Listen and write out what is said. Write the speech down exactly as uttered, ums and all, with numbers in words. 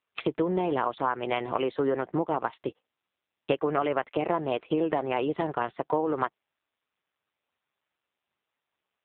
Tunneilla osaaminen oli sujunut mukavasti, ja kun olivat kerranneet Hildan ja isän kanssa koulumat,